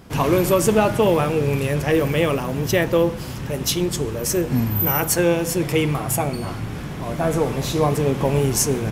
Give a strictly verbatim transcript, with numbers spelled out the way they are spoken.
讨论说是不是要做完五年才有没有啦？我们现在都很清楚的是拿车是可以马上拿，哦，但是我们希望这个公益是